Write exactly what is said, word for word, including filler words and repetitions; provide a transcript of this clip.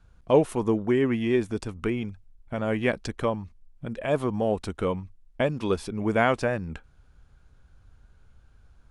Oh, for the weary years that have been, and are yet to come, and ever more to come, endless and without end!